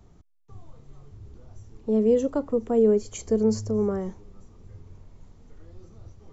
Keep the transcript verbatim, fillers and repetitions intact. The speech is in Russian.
я вижу как вы поете четырнадцатого мая